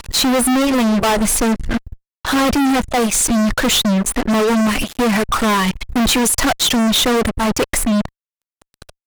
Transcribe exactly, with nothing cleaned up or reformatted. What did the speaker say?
She was kneeling by the sofa, hiding her face in the cushions that no one might hear her cry, when she was touched on the shoulder by Dixon.